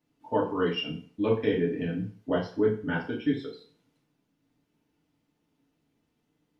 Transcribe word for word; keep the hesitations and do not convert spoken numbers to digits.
Corporation located in Westwood, Massachusetts.